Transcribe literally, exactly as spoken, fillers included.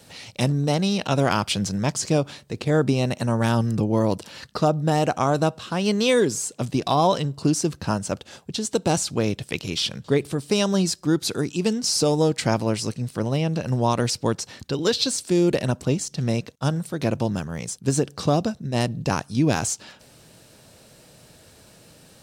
and many other options in Mexico, the Caribbean, and around the world. Club Med are the pioneers of the all-inclusive concept, which is the best way to vacation. Great for families, groups, or even solo travelers looking for land and water sports, delicious food, and a place to make unforgettable memories. Visit club med dot u s.